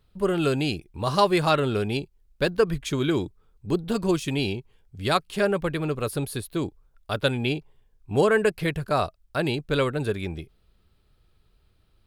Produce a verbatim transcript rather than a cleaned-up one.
పురంలోని మహావిహారంలోని పెద్ద భిక్షువులు బుద్ధఘోషుని వ్యాఖ్యాన పటిమను ప్రశంసిస్తూ అతనిని మోరండఖేటకా అని పిలవడం జరిగింది.